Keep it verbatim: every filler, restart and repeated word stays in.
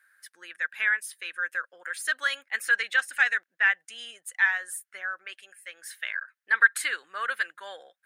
to believe their parents favor their older sibling, and so they justify their bad deeds as they're making things fair. Number two, motive and goal.